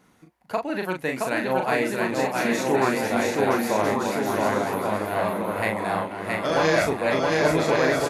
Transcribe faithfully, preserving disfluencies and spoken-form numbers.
A couple of different things that I know I I know I stories I stories on hanging out. One was the wedding. One was the wedding.